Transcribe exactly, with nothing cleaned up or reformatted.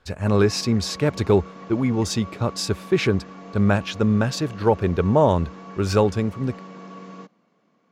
Analysts seem skeptical that we will see cuts sufficient to match the massive drop in demand resulting from the